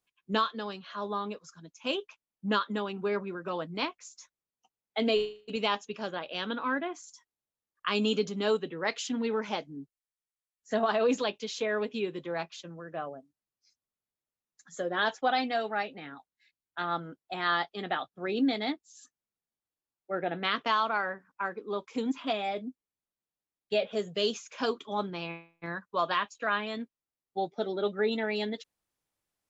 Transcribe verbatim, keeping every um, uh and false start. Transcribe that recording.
not knowing how long it was going to take, not knowing where we were going next. And maybe that's because I am an artist. I needed to know the direction we were heading. So I always like to share with you the direction we're going. So that's what I know right now. Um, at, in about three minutes, we're going to map out our, our little coon's head, get his base coat on there. While that's drying, we'll put a little greenery in the